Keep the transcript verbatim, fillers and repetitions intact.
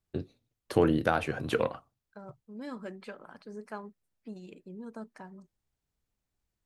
脱离大学很久了。呃，没有很久啦，就是刚毕业，也没有到刚。